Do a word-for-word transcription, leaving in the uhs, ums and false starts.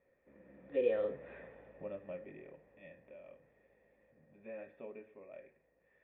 videos. One of my video, and uh, then I sold it for like